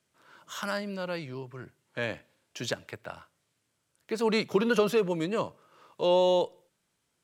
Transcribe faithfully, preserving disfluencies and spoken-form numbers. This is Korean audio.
하나님 나라의 유업을 예, 주지 않겠다. 그래서 우리 고린도전서에 보면요, 어,